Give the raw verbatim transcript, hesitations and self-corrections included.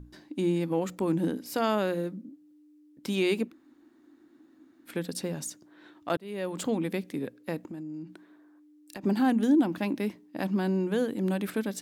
i vores boenhed, så øh, de ikke flytter til os. Og det er utrolig vigtigt, at man, at man har en viden omkring det. At man ved, at når de flytter til